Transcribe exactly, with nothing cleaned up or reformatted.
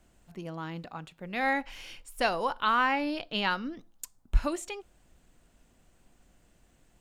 The Aligned Entrepreneur. So I am posting